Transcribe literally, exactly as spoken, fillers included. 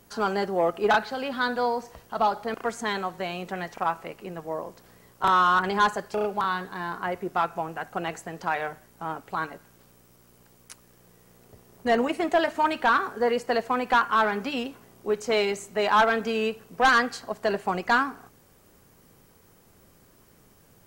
network. It actually handles about ten percent of the internet traffic in the world. Uh, and it has a tier one uh, I P backbone that connects the entire uh, planet. Then within Telefonica, there is Telefonica R and D, which is the R and D branch of Telefonica.